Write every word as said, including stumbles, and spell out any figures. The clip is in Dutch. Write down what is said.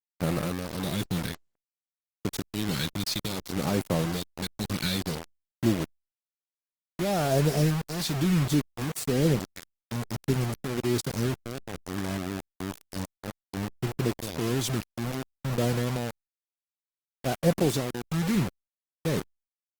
aan, aan, aan de iPhone denken. Dat is prima. En dat ziet eruit als een iPhone met, met nog een iPhone. Cool. Ja, en, en, en ze doen natuurlijk niet veel. Ik vind het voor de eerste iPhone. Ik vind het bijna helemaal... Ja, Apple zou het niet doen. Nee.